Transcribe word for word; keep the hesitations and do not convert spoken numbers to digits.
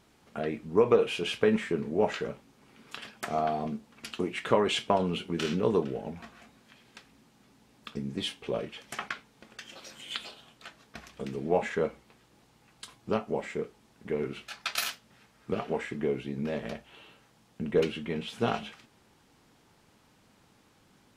a rubber suspension washer, um, which corresponds with another one in this plate, and the washer, that washer goes, that washer goes in there and goes against that.